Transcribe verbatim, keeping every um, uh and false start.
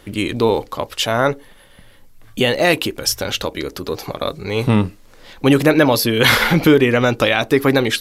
dolgok kapcsán ilyen elképesztően stabil tudott maradni. Hm. Mondjuk nem, nem az ő bőrére ment a játék, vagy nem is